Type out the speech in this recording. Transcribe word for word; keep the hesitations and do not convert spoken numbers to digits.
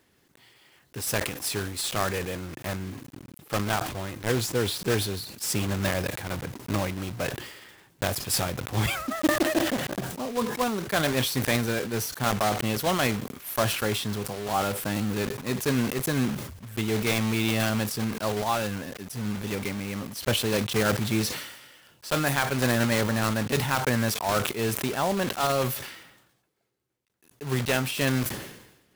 the second series started, and, and from that point, there's there's there's a scene in there that kind of annoyed me, but that's beside the point. Well, one of the kind of interesting things that this kind of bothers me is one of my frustrations with a lot of things. It, it's in it's in video game medium. It's in a lot of it's in video game medium, especially like J R P Gs. Something that happens in anime every now and then did happen in this arc is the element of redemption